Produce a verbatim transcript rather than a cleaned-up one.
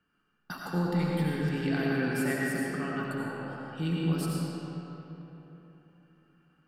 According to the Anglo-Saxon Chronicle, he was